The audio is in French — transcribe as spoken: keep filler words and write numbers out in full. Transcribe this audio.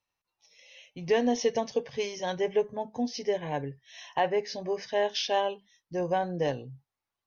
Il donne à cette entreprise un développement considérable avec son beau-frère Charles de Wendel.